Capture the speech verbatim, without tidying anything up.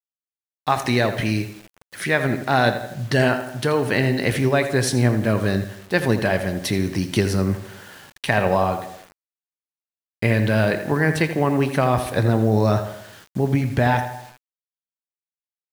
off the L P. If you haven't uh, d- dove in, if you like this and you haven't dove in, definitely dive into the Gizm catalog. And uh, we're going to take one week off, and then we'll uh, we'll be back